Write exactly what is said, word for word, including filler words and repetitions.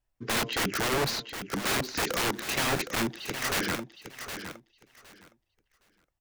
About your drawers, your drawers, the old king, old treasure, treasure, treasure.